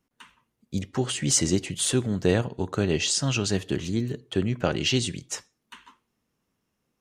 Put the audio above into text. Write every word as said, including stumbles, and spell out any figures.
Il poursuit ses études secondaires au collège Saint-Joseph de Lille tenu par les jésuites.